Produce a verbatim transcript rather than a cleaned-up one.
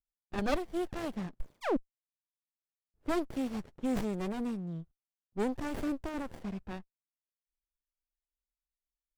アマルフィ海岸。せんきゅうひゃくきゅうじゅうななねんに文化遺産登録された